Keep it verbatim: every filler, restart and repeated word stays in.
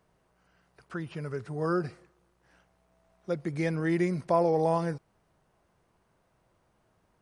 the preaching of His Word. Let's begin reading. Follow along.